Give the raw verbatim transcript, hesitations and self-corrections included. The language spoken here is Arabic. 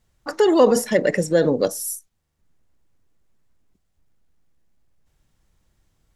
اكتر هو بس هيبقى كسبان وبس.